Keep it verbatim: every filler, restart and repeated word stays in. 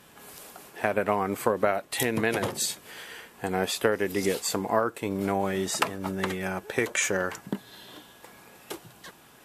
Had it on for about ten minutes, and I started to get some arcing noise in the uh, picture.